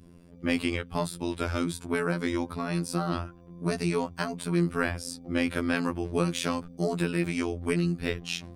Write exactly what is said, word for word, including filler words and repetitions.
making it possible to host wherever your clients are. Whether you're out to impress, make a memorable workshop, or deliver your winning pitch,